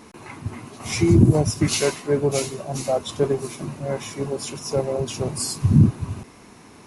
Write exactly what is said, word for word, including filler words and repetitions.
She was featured regularly on Dutch television, where she hosted several shows.